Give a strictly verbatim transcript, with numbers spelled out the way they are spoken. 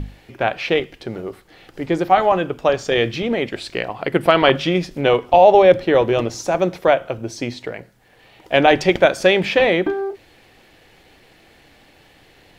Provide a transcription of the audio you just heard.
that shape to move. Because if I wanted to play, say, a G major scale, I could find my G note all the way up here. I'll be on the seventh fret of the C string. And I take that same shape,